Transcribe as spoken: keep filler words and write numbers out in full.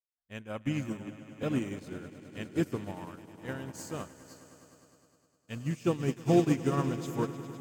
and Abihu, Eleazar, and Ithamar, Aaron's sons. And you shall make holy garments for